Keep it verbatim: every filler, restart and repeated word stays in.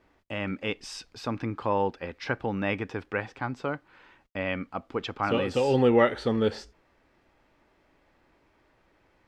Um, it's something called uh, triple negative breast cancer, um, which apparently so, is... so it only works on this.